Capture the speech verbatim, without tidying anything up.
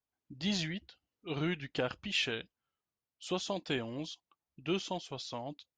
dix-huit rue du Quart Pichet, soixante et onze, deux cent soixante,